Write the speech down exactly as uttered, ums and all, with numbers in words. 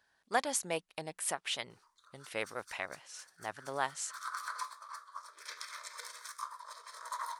Let us make an exception in favor of Paris, nevertheless.